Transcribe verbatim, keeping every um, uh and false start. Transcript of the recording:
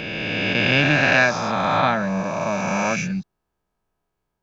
Firing all Russians.